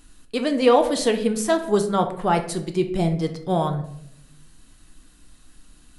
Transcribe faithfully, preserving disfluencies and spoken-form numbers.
Even the officer himself was not quite to be depended on.